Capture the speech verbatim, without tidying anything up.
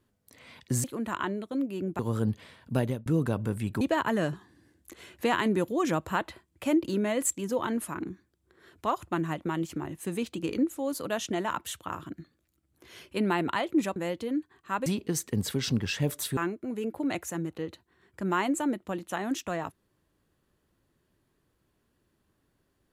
Sie unter anderem gegen Bürgerin bei der Bürgerbewegung. Liebe alle, wer einen Bürojob hat, kennt E-Mails, die so anfangen. Braucht man halt manchmal für wichtige Infos oder schnelle Absprachen. In meinem alten Job Weltin habe ich Sie ist inzwischen Geschäftsführerin Banken wegen Cum-Ex ermittelt, gemeinsam mit Polizei und Steuer.